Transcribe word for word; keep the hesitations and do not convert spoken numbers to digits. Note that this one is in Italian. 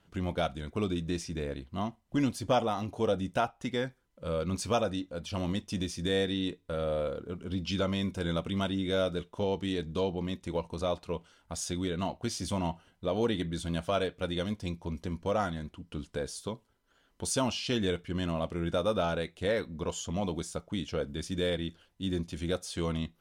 primo cardine, quello dei desideri, no? Qui non si parla ancora di tattiche, uh, non si parla di, uh, diciamo, metti i desideri uh, rigidamente nella prima riga del copy e dopo metti qualcos'altro a seguire. No, questi sono lavori che bisogna fare praticamente in contemporanea in tutto il testo. Possiamo scegliere più o meno la priorità da dare, che è grosso modo questa qui, cioè desideri, identificazioni